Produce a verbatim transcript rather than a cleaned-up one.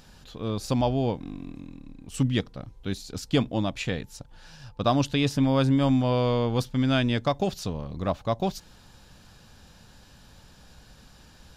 самого субъекта, то есть с кем он общается. Потому что если мы возьмем воспоминания Каковцева, графа Каковцева,